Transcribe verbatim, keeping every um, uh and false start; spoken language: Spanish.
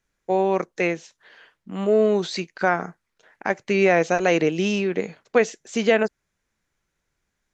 deportes, música, actividades al aire libre. Pues si ya no